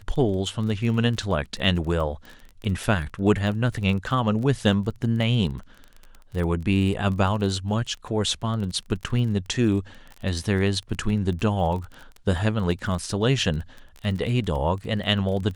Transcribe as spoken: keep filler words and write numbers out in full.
pulls from the human intellect and will, in fact, would have nothing in common with them but the name. There would be about as much correspondence between the two as there is between the dog, the heavenly constellation, and a dog, an animal that